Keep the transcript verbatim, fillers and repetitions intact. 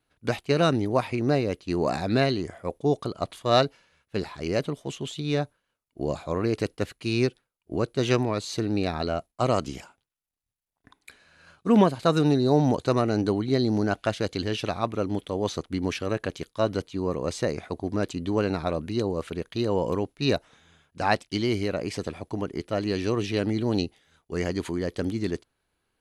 باحترام وحماية وأعمال حقوق الأطفال في الحياة الخصوصية وحرية التفكير والتجمع السلمي على أراضيها. روما تحتضن اليوم مؤتمرا دوليا لمناقشة الهجرة عبر المتوسط بمشاركة قادة ورؤساء حكومات دول عربية وأفريقية وأوروبية دعت إليه رئيسة الحكومة الإيطالية جورجيا ميلوني، ويهدف إلى تمديد